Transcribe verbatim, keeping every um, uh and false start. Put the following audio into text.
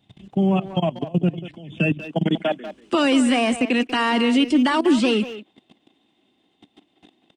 Com a, com a voz a gente consegue se comunicar bem. Pois é, secretário, a gente dá um jeito.